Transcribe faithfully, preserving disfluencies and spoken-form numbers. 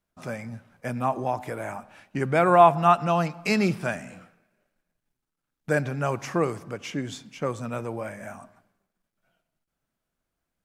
thing and not walk it out. You're better off not knowing anything than to know truth but choose chose another way out.